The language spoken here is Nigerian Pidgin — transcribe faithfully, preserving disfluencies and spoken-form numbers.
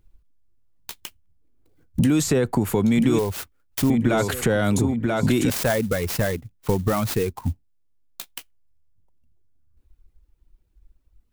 Blue circle for middle of two black triangle. Two black dey side by side for brown circle.